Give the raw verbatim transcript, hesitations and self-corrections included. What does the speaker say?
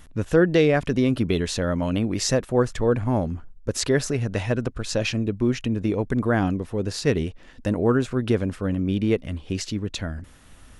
The third day after the incubator ceremony, we set forth toward home, but scarcely had the head of the procession debouched into the open ground before the city than orders were given for an immediate and hasty return.